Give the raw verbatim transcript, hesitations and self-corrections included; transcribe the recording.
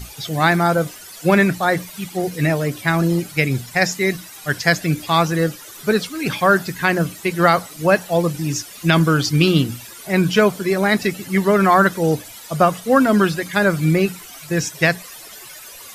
This will rhyme out of one in five people in L A County getting tested are testing positive, but it's really hard to kind of figure out what all of these numbers mean. And Joe, for The Atlantic, you wrote an article about four numbers that kind of make this death